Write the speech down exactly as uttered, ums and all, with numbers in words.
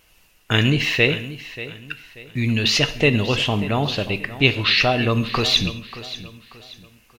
Un effet, une certaine ressemblance avec Purusha, l'homme cosmique.